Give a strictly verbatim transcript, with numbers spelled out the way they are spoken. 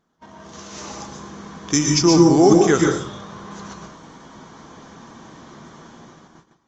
ты че блогер